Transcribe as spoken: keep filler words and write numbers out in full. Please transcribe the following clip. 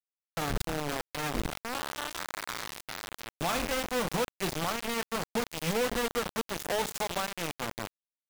My neighborhood is my neighborhood. Your neighborhood is also my neighborhood.